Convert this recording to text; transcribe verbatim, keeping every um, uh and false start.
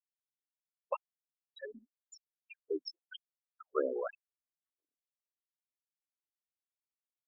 Railway.